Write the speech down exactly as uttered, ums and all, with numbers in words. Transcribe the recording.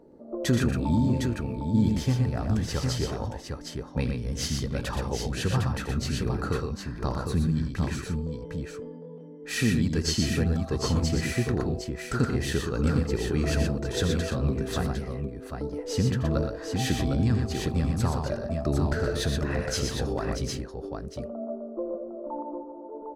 这种一这种一天凉的小气候，每年吸引了超过五十万重庆游客到遵义避暑。适宜的气温和空气湿度，特别适合酿酒微生物的生成与繁衍，形成了适宜酿酒酿造的独特生态气候环境。